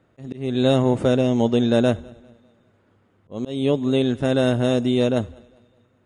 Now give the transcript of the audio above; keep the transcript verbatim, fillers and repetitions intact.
يهده الله فلا مضل له ومن يضلل فلا هادي له